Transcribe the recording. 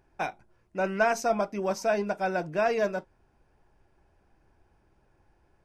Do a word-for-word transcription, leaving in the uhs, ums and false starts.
na nasa matiwasay na kalagayan at